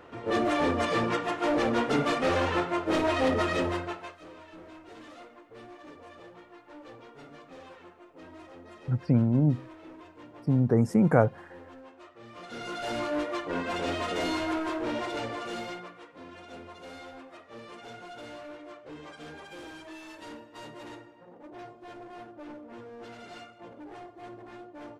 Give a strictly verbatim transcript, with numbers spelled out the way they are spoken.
Sim, sim, tem sim, cara.